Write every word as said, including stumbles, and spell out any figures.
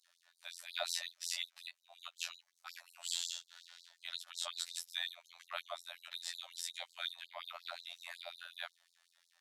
desde hace siete u ocho años. Y las personas que estén con problemas de violencia doméstica pueden llamar a la línea de